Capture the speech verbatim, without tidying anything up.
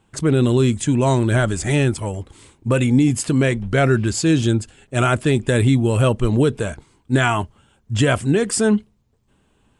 He's been in the league too long to have his hands hold, but he needs to make better decisions, and I think that he will help him with that. Now, Jeff Nixon,